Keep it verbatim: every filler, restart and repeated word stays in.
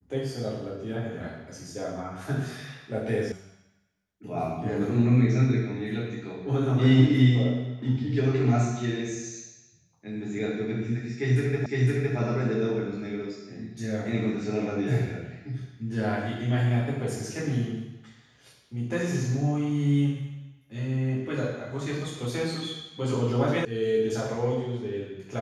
Texto de la relatividad general, así se llama la tesis. Wow, un un nombre excéntrico, muy ecléptico. Un nombre muy ¿Y y particular. y qué qué es lo que más quieres investigar? Lo que sientes que sientes que te que sientes que te falta aprender de agujeros negros en en Ya, el contexto de la relatividad general. ya, i imagínate, pues, es que mi mi tesis es muy, eh, pues, ha hago ciertos procesos, pues, o yo más bien, eh, desarrollos del